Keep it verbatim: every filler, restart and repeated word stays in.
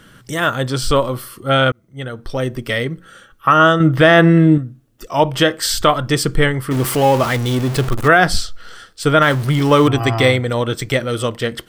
yeah, I just sort of, uh, you know, played the game. And then objects started disappearing through the floor that I needed to progress. So then I reloaded wow. the game in order to get those objects